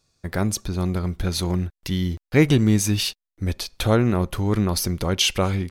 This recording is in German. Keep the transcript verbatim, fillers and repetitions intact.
einer ganz besonderen Person, die regelmäßig mit tollen Autoren aus dem deutschsprachigen